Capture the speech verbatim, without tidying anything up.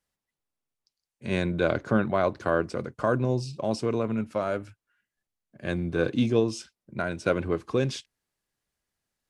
And uh, current wild cards are the Cardinals, also at eleven and five, and the Eagles, nine and seven, who have clinched.